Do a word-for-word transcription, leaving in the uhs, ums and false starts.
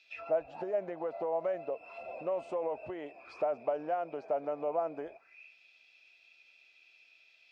La gente in questo momento non solo qui sta sbagliando e sta andando avanti